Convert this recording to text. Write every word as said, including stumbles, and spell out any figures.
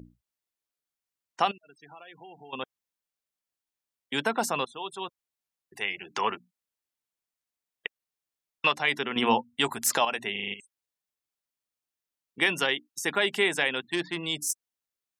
単なる支払い方法の豊かさの象徴としているドルのタイトルにもよく使われている。現在、世界経済の中心に位置す